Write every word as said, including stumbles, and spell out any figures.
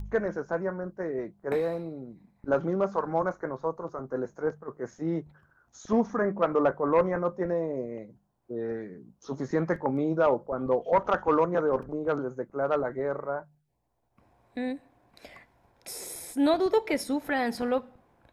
que necesariamente creen las mismas hormonas que nosotros ante el estrés, pero que sí sufren cuando la colonia no tiene eh, suficiente comida o cuando otra colonia de hormigas les declara la guerra. Mm. No dudo que sufran, solo